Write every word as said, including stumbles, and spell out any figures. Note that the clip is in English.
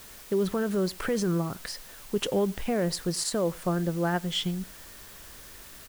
It was one of those prison locks which old Paris was so fond of lavishing.